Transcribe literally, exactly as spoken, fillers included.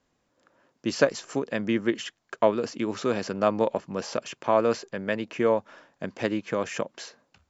besides food and beverage outlets IT also has A number of massage parlours and manicure and pedicure shops